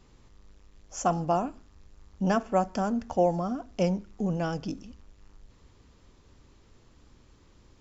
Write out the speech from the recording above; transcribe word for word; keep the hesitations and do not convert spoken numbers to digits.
Sambar, Navratan Korma and Unagi